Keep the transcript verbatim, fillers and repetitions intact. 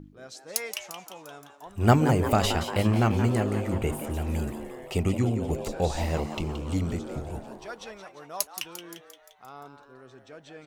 Namna ipasha enna menya lo yude flamingo kendo yuwuoth ohero timo limbe kuro.